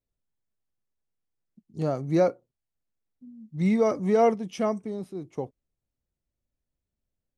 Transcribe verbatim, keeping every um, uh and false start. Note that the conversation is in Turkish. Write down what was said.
Ya V R, V R, V R The Champions'ı çok